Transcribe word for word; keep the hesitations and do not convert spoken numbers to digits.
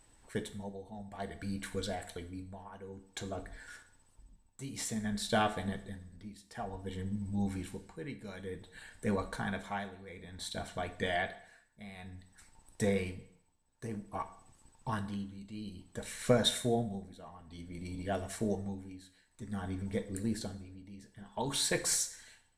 Fitz mobile home by the beach was actually remodeled to look decent and stuff, and it and these television movies were pretty good. It, they were kind of highly rated and stuff like that, and they they are on D V D. The first four movies are on D V D. The other four movies did not even get released on D V Ds, and all six